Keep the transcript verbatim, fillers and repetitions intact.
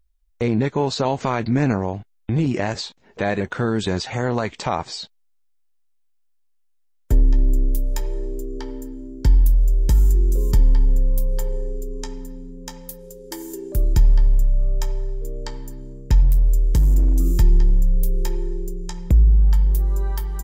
A nickel sulfide mineral, N i S, that occurs as hair-like tufts.